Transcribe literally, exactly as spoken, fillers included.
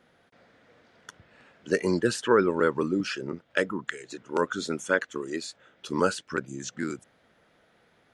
The Industrial Revolution aggregated workers in factories to mass produce goods.